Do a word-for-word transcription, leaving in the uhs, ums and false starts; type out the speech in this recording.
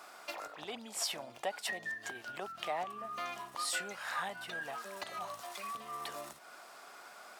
L'émission d'actualité locale sur Radio La trois.